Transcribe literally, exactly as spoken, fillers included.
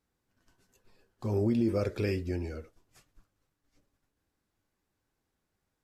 Con Willie Barclay júnior